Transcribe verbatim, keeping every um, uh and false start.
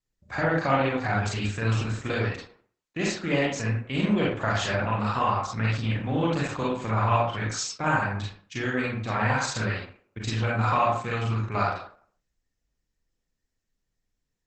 pericardial cavity fills with fluid. This creates an inward pressure on the heart, making it more difficult for the heart to expand during diastole, which is when the heart fills with blood.